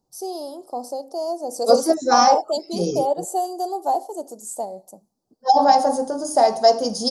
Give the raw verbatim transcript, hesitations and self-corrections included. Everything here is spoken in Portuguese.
Sim, com certeza. Se você Você vai falar o tempo inteiro, você ainda não vai fazer tudo certo. não vai fazer tudo certo. Vai ter dia